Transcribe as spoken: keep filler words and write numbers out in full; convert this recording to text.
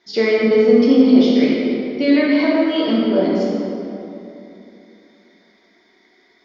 During Byzantine history, theatre heavily influenced